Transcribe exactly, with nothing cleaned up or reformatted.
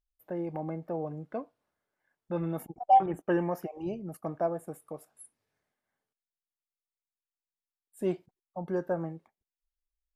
este momento bonito, donde nos juntaba mis primos y a mí y nos contaba esas cosas. Sí, completamente.